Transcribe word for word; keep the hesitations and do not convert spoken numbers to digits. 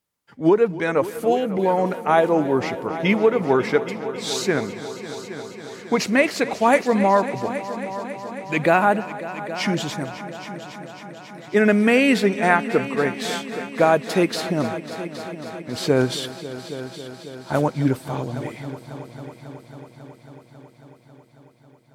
would have been a full-blown idol worshiper. He would have worshipped sin, which makes it quite remarkable that God chooses him. In an amazing act of grace, God takes him and says, I want you to follow me.